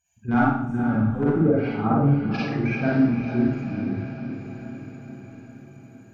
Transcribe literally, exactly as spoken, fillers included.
Land ist ein häufiger Schaden, Bestand und